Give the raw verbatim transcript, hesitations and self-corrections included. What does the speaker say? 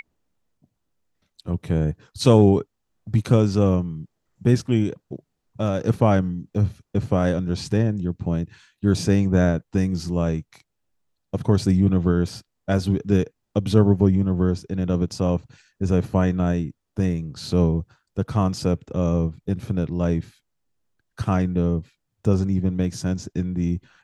Okay. So because um basically uh if I'm if if I understand your point, you're saying that things like, of course, the universe as we, the observable universe in and of itself is a finite thing. So the concept of infinite life kind of doesn't even make sense in the